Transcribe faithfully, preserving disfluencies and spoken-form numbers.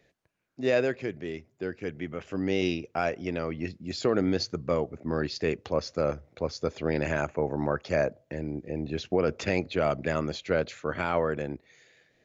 Yeah, there could be, there could be, but for me, I, you know, you you sort of missed the boat with Murray State plus the plus the three and a half over Marquette, and and just what a tank job down the stretch for Howard, and